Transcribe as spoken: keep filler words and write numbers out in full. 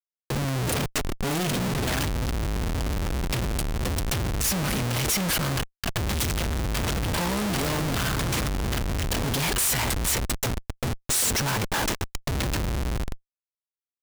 Zum Remitting von All Your Mouth. Get set. Strike.